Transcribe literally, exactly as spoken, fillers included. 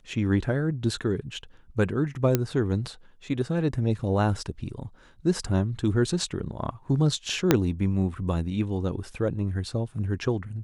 She retired discouraged, but urged by the servants, she decided to make a last appeal, this time to her sister-in-law, who must surely be moved by the evil that was threatening herself and her children.